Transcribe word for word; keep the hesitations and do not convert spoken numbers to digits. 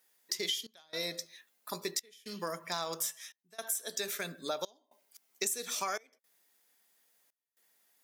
competition diet, competition workouts, that's a different level. Is it hard?